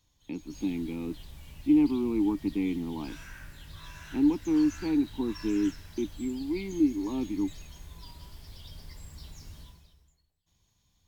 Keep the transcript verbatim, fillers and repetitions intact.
As the saying goes, you never really work a day in your life. And what they're saying, of course, is if you really love your